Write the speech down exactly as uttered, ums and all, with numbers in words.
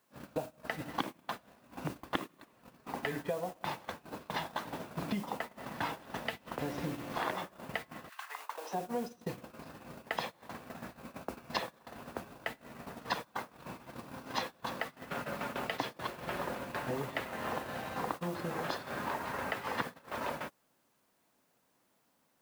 Et le pied avant. Pique. Vas-y. Comme ça pleut aussi. Allez.